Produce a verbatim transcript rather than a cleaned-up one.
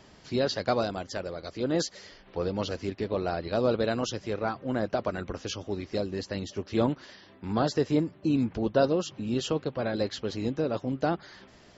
Se acaba de marchar de vacaciones. Podemos decir que con la llegada del verano se cierra una etapa en el proceso judicial de esta instrucción. Más de cien imputados, y eso que para el expresidente de la Junta